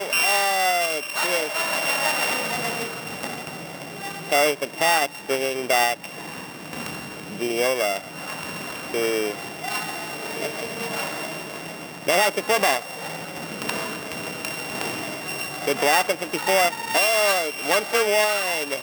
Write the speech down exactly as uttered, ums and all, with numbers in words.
shit. Carries the pack, bringing back Viola to... That has the football. Good block on fifty-four. Oh, one for one.